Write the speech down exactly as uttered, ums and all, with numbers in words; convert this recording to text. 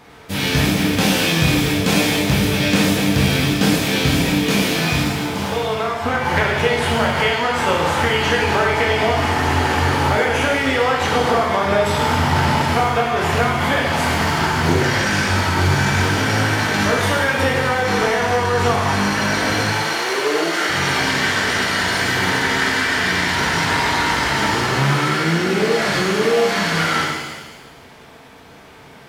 Camera, so the screen shouldn't break anymore. I'm going to show you the electrical problem on this. Found out it's not fixed. First we're going to take it right to the hand rollers off.